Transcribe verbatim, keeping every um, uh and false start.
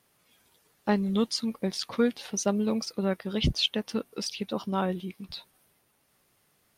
Eine Nutzung als Kult-, Versammlungs- oder Gerichtsstätte ist jedoch naheliegend.